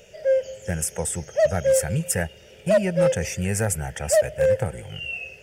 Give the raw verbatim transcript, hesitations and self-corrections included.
W ten sposób wabi samicę i jednocześnie zaznacza swe terytorium.